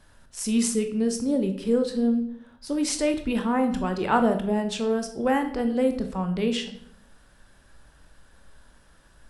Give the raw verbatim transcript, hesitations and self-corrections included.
Seasickness nearly killed him, so he stayed behind while the other adventurers went and laid the foundation.